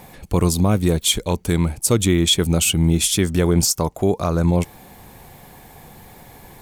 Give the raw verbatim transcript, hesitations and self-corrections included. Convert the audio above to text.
porozmawiać o tym, co dzieje się w naszym mieście, w Białymstoku, ale może